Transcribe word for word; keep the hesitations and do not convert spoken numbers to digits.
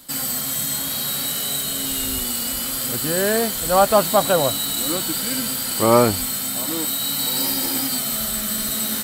Ok. Non, attends, je suis pas prêt moi. Voilà, t'es filme ? Ouais.